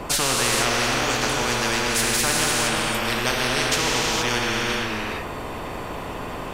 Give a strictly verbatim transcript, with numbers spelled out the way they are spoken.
caso de Aurelio, este joven de veintiséis años, bueno, el daño de hecho ocurrió en